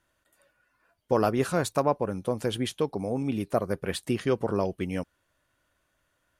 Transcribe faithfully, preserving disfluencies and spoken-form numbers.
Polavieja estaba por entonces visto como un militar de prestigio por la opinión.